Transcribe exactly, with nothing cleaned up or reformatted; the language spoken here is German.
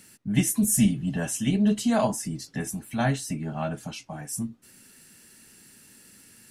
Wissen Sie, wie das lebende Tier aussieht, dessen Fleisch Sie gerade verspeisen?